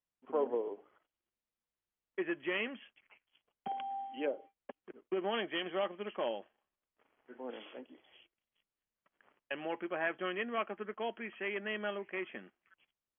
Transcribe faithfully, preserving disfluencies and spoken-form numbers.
Provo. Is it James? Yeah. Good morning, James. Welcome to the call. Good morning. Thank you. And more people have joined in. Welcome to the call. Please say your name and location.